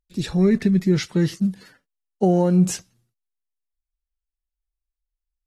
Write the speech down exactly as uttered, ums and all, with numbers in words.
ich heute mit dir sprechen und